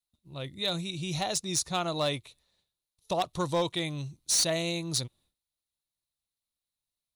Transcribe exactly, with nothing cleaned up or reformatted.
Like, you know, he, he has these kind of like thought-provoking sayings and